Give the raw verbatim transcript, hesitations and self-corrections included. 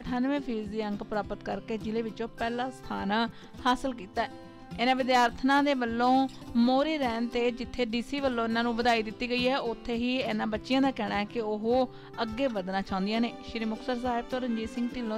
अठानवे फीसदी अंक प्राप्त करके जिले विचों पहला स्थान हासिल किया। इन्हां विद्यार्थियों के वलों मोहरे रहन ते जिथे डीसी वलों इन्हां नूं वधाई दित्ती गई है, उत्थे ही इन्हां बच्चियां दा कहना है कि ओह अगे वधना चाहुंदियां ने। श्री मुक्तसर साहिब तो रणजीत सिंह ढिल्लों।